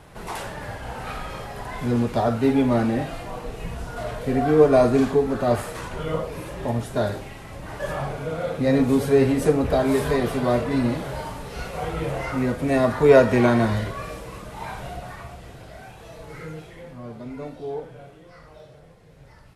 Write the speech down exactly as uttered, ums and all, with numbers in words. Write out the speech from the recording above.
अगर मुतअद्दी भी माने फिर भी वो लाजिम को मुतास पहुँचता है, यानी दूसरे ही से मुताल्लिक़ है, ऐसी बात नहीं है। ये अपने आप को याद दिलाना है और बंदों को